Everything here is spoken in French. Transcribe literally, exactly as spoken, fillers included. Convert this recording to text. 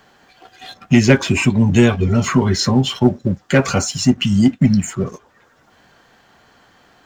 Les axes secondaires de l'inflorescence regroupent quatre à six épillets uniflores.